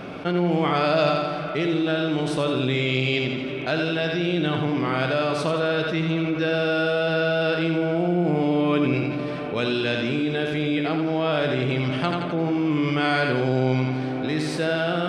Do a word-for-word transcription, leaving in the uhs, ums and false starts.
منوعا إلا المصلين الذين هم على صلاتهم دائمون والذين في أموالهم حق معلوم للسائل